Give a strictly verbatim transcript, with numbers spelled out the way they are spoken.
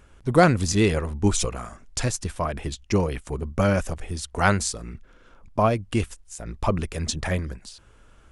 The Grand Vizier of Bussorah testified his joy for the birth of his grandson by gifts and public entertainments.